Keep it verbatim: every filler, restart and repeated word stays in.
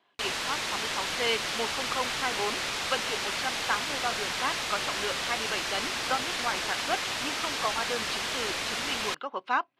Kiểm soát sáu mươi sáu C một không không hai bốn vận chuyển một trăm tám mươi bao đường cát có trọng lượng hai mươi bảy tấn do nước ngoài sản xuất nhưng không có hóa đơn chứng từ chứng minh nguồn gốc hợp pháp.